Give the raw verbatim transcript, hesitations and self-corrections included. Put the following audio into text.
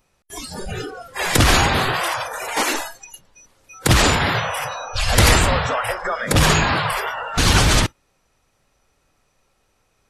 Enemy assault drone incoming.